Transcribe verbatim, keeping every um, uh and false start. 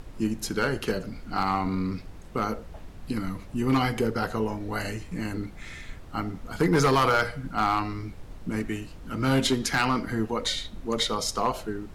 you today, Kevin. Um, but, you know, you and I go back a long way, and um, I think there's a lot of um, maybe emerging talent who watch watch our stuff, who